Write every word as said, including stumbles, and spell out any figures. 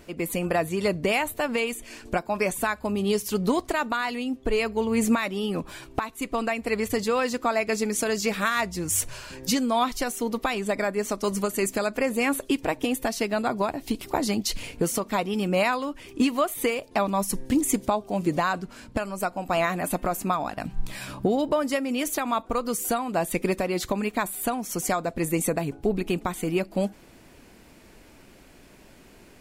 I B C em Brasília, desta vez, para conversar com o ministro do Trabalho e Emprego, Luiz Marinho. Participam da entrevista de hoje colegas de emissoras de rádios de norte a sul do país. Agradeço a todos vocês pela presença e para quem está chegando agora, fique com a gente. Eu sou Karine Melo e você é o nosso principal convidado para nos acompanhar nessa próxima hora. O Bom Dia Ministro é uma produção da Secretaria de Comunicação Social da Presidência da República em parceria com